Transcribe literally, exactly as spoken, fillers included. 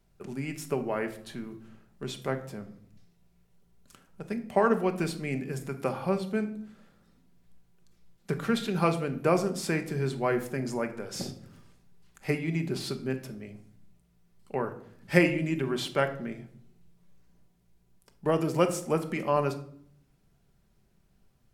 It leads the wife to respect him. I think part of what this means is that the husband, the Christian husband, doesn't say to his wife things like this. Hey, you need to submit to me. Or, hey, you need to respect me. Brothers, let's let's be honest.